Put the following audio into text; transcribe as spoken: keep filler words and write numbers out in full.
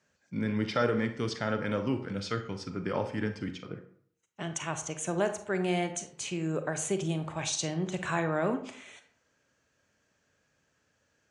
And then we try to make those kind of in a loop, in a circle, so that they all feed into each other. Fantastic. So let's bring it to our city in question, to Cairo.